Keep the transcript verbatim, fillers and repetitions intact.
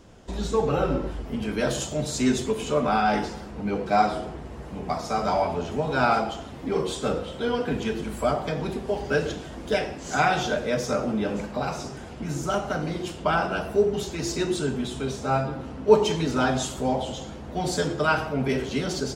Desdobrando em diversos conselhos profissionais, no meu caso, no passado, a Ordem dos Advogados e outros tantos. Então eu acredito de fato que é muito importante que haja essa união de classe exatamente para robustecer o serviço prestado, otimizar esforços, concentrar convergências